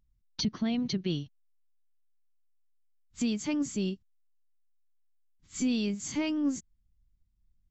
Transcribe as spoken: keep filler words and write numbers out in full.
To claim to be. 自稱是，自稱